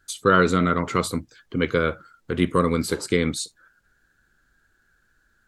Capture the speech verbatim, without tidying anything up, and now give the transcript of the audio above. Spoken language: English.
for Arizona. I don't trust them to make a, a deep run and win six games.